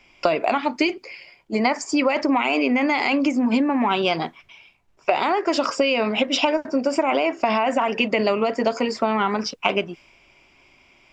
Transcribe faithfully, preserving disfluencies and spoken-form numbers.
طيب انا حطيت لنفسي وقت معين ان انا انجز مهمة معينة، فانا كشخصية ما بحبش حاجة تنتصر عليا، فهزعل جدا لو الوقت ده خلص وانا ما عملتش الحاجة دي.